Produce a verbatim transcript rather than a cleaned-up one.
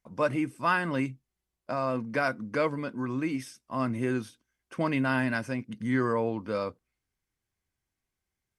but he finally uh, got government release on his twenty-nine, I think, year old uh,